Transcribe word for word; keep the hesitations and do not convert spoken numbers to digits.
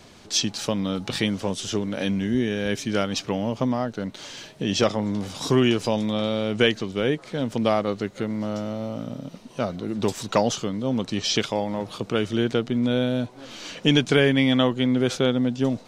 Het ziet van het begin van het seizoen en nu heeft hij daarin sprongen gemaakt. En je zag hem groeien van uh, week tot week. En vandaar dat ik hem uh, ja, de, de kans gunde. Omdat hij zich gewoon ook geprevaleerd heeft in de, in de training en ook in de wedstrijden met Jong.